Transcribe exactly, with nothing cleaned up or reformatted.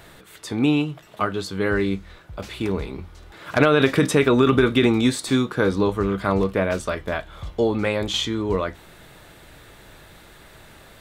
to me, are just very appealing. I know that it could take a little bit of getting used to, because loafers are kind of looked at as like that old man shoe, or like